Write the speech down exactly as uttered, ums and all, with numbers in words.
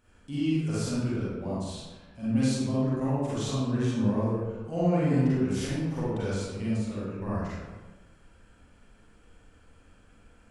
Eve assented at once, and Missus Bundercombe, for some reason or other, only entered a faint protest against our departure.